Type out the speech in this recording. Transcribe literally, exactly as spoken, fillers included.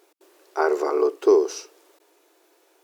Αρβαλωτός.